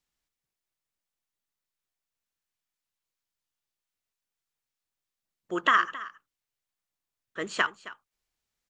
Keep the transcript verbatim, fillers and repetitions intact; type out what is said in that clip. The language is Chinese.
不大，很小。